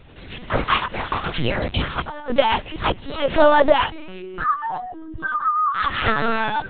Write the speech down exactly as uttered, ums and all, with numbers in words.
That